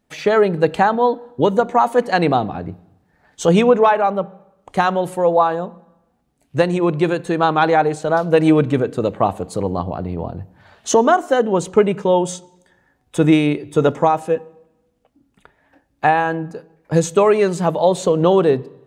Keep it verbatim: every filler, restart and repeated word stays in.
sharing the camel with the Prophet and Imam Ali. So he would ride on the camel for a while, then he would give it to Imam Ali alayhi salam, then he would give it to the Prophet sallallahu alaihi wasallam. So Marthad was pretty close to the, to the Prophet, and historians have also noted